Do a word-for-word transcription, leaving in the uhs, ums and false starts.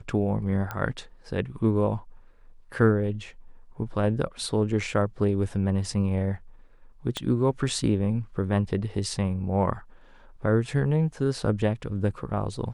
to warm your heart," said Ugo. "Courage," replied the soldier sharply with a menacing air, which Ugo, perceiving, prevented his saying more, by returning to the subject of the carousal.